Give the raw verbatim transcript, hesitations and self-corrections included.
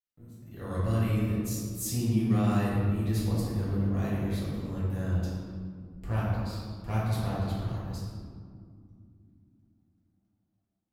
or a buddy that's seen you ride and he just wants to go into writing or something like that, practice, practice, practice, practice.